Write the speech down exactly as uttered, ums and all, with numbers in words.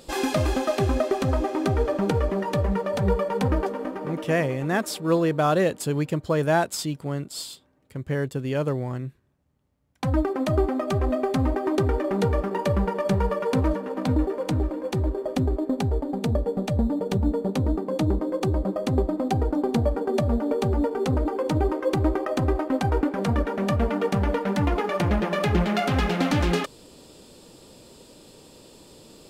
Okay, and that's really about it. So we can play that sequence compared to the other one.